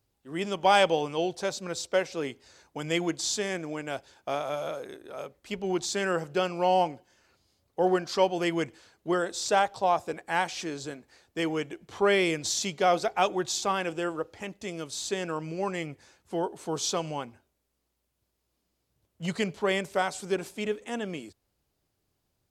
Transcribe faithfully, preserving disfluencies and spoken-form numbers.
You read in the Bible, in the Old Testament especially, when they would sin, when uh, uh, uh, people would sin or have done wrong, or were in trouble, they would wear sackcloth and ashes, and they would pray and seek God's outward sign of their repenting of sin or mourning for, for someone. You can pray and fast for the defeat of enemies.